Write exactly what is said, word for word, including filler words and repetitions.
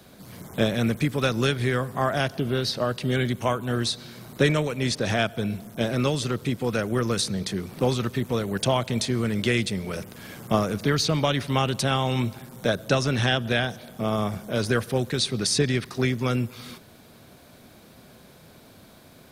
And the people that live here, our activists, our community partners, they know what needs to happen, and those are the people that we're listening to. Those are the people that we're talking to and engaging with. Uh, if there's somebody from out of town that doesn't have that uh, as their focus for the city of Cleveland,